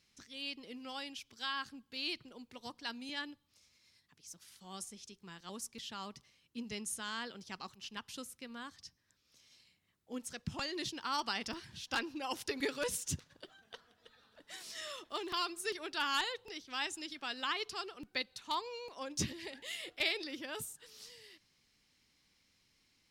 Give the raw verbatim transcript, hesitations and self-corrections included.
reden, in neuen Sprachen beten und proklamieren. Habe ich so vorsichtig mal rausgeschaut in den Saal und ich habe auch einen Schnappschuss gemacht. Unsere polnischen Arbeiter standen auf dem Gerüst und haben sich unterhalten, ich weiß nicht, über Leitern und Beton und Ähnliches.